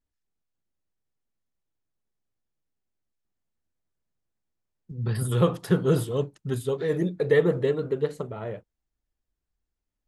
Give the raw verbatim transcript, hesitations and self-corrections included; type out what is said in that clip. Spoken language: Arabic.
بالظبط بالظبط بالظبط، هي دي دايما دايما ده بيحصل معايا.